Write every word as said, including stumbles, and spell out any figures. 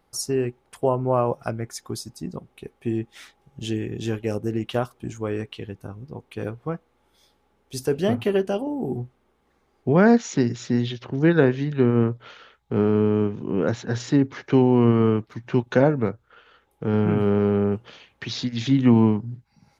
passé trois mois à Mexico City, donc euh, puis j'ai j'ai regardé les cartes puis je voyais Querétaro, donc euh, ouais. Puis c'était bien Ouais, Querétaro ou- ouais, c'est, c'est, j'ai trouvé la ville euh, euh, as- assez plutôt, euh, plutôt calme. Hmm. Euh, Puis c'est une ville.